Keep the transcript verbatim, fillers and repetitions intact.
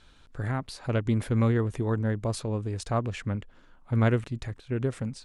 Perhaps, had I been familiar with the ordinary bustle of the establishment, I might have detected a difference.